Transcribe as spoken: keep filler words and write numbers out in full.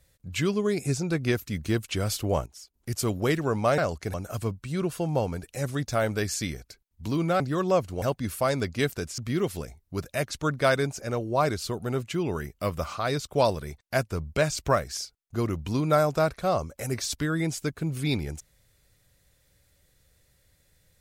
Jewelry isn't a gift you give just once. It's a way to remind someone of a beautiful moment every time they see it. Blue Nile and your loved one help you find the gift that's beautifully, with expert guidance and a wide assortment of jewelry of the highest quality at the best price. Go to Blue Nile dot com and experience the convenience.